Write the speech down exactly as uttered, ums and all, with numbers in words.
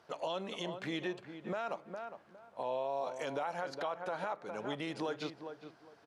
unimpeded manner. Uh, and that has got to happen. And we need legislation.